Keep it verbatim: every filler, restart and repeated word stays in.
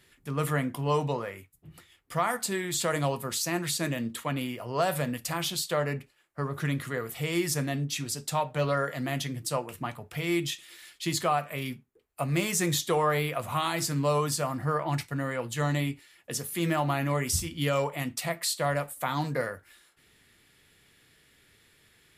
delivering globally. Prior to starting Oliver Sanderson in twenty eleven, Natasha started her recruiting career with Hays, and then she was a top biller and managing consultant with Michael Page. She's got a amazing story of highs and lows on her entrepreneurial journey as a female minority C E O and tech startup founder.